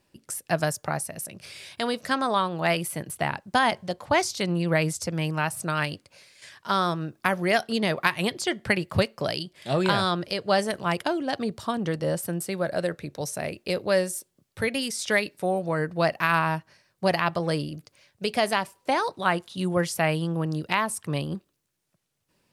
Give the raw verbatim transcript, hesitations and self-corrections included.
of us processing. And we've come a long way since that. But the question you raised to me last night, um, I real, you know, I answered pretty quickly. Oh, yeah. Um, it wasn't like, oh, let me ponder this and see what other people say. It was pretty straightforward what I, what I believed, because I felt like you were saying when you asked me,